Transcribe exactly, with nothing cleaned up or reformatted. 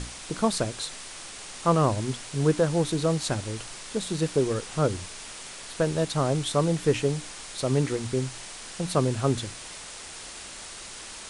The Cossacks, unarmed and with their horses unsaddled, just as if they were at home, spent their time some in fishing, some in drinking, and some in hunting.